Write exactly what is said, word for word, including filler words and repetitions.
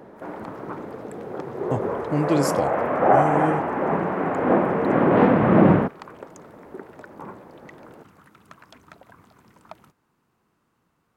あ、本当ですか。へえ。